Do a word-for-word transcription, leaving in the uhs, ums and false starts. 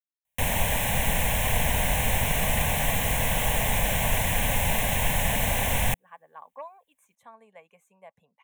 她的老公一起创立了一个新的品牌。